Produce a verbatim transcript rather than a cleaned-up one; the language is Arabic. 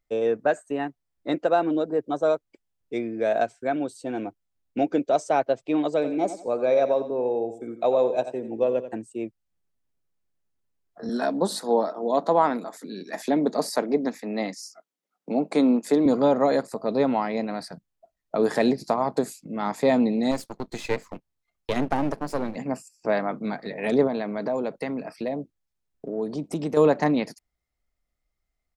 بس يعني انت بقى من وجهة نظرك الافلام والسينما ممكن تأثر على تفكير ونظر الناس، ولا هي برضه في الاول والاخر مجرد تمثيل؟ لا بص، هو هو آه طبعا الأف- الافلام بتأثر جدا في الناس. ممكن فيلم يغير رأيك في قضية معينة مثلا، او يخليك تتعاطف مع فئة من الناس ما كنتش شايفهم. يعني انت عندك مثلا، احنا في م- م- غالبا لما دولة بتعمل افلام وجي تيجي دولة تانية